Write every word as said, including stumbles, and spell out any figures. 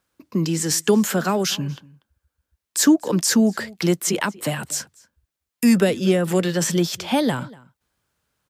dieses dumpfe Rauschen. Zug um Zug glitt sie abwärts. Über ihr wurde das Licht heller.